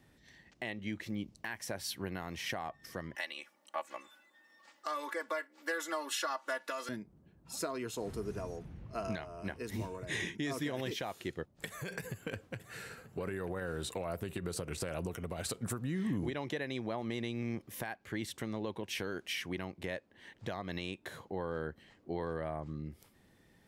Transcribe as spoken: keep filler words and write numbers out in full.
and you can access Renan's shop from any of them. Oh, okay, but there's no shop that doesn't sell your soul to the devil. Uh, no, no. Is more what I mean. He is okay. the only shopkeeper. What are your wares? Oh, I think you misunderstand. I'm looking to buy something from you. We don't get any well-meaning fat priest from the local church. We don't get Dominique or or um,